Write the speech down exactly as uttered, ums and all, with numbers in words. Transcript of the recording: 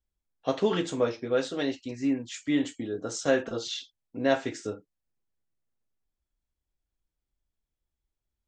Hattori zum Beispiel, weißt du, wenn ich gegen sie in Spielen spiele, das ist halt das Nervigste.